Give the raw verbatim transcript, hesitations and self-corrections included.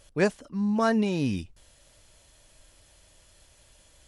with money.